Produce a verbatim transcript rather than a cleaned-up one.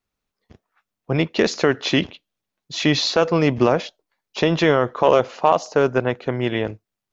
When he kissed her cheek, she suddenly blushed, changing her colour faster than a chameleon.